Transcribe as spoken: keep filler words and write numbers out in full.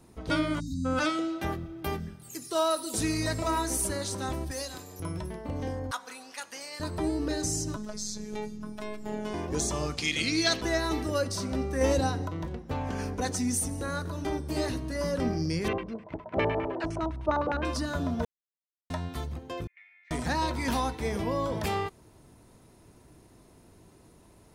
E todo dia é quase sexta-feira, a brincadeira começa mais cedo. Eu só queria ter a noite inteira pra te ensinar como perder o medo. É só falar de amor, de reggae, rock and roll.